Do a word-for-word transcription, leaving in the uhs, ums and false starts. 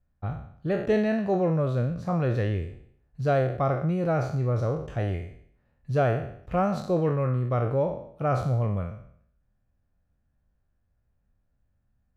Lieutenant गभर्नरजों सामलायजायो, जाय पार्कनि राजनिवासआव थायो, जाय फ्रान्स गभर्नरनि बारग' राजमहलमोन।